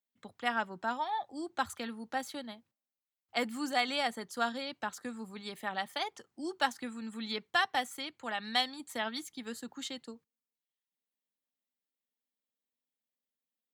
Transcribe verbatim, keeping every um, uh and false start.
pour plaire à vos parents ou parce qu'elle vous passionnait? Êtes-vous allé à cette soirée parce que vous vouliez faire la fête ou parce que vous ne vouliez pas passer pour la mamie de service qui veut se coucher tôt?